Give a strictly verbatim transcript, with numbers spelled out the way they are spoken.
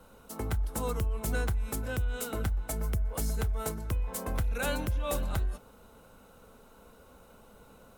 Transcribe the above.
تو رو ندیدم واسه من رنج و